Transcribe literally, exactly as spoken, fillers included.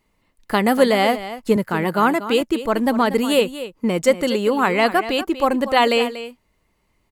கனவுல எனக்கு அழகான பேத்தி பொறந்த மாதிரியே, நெஜத்திலயும் அழகா பேத்தி பொறந்துட்டாளே.